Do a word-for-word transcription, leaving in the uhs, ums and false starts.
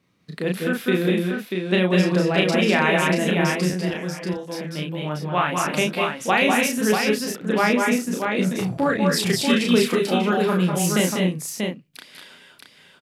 good for food, that it was a delight to the eyes, and that it was good to make one wise. Okay, why is this? Why is this? Why is this important strategically for overcoming sin?